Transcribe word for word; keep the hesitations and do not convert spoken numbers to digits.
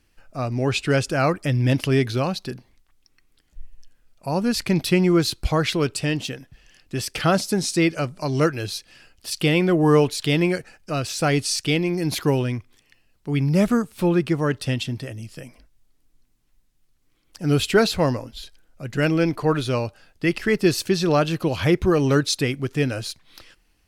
uh, more stressed out, and mentally exhausted. All this continuous partial attention, this constant state of alertness, scanning the world, scanning uh, sites, scanning and scrolling, but we never fully give our attention to anything. And those stress hormones, adrenaline, cortisol, they create this physiological hyper-alert state within us